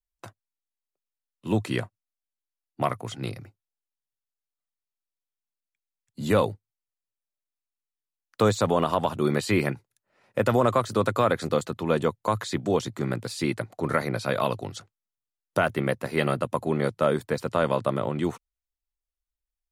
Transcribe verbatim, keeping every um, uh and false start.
Lukija Markus Niemi. Jou. Toissa vuonna havahduimme siihen, että vuonna kaksituhattakahdeksantoista tulee jo kaksi vuosikymmentä siitä, kun rähinä sai alkunsa. Päätimme, että hienoin tapa kunnioittaa yhteistä taivaltamme on juhla.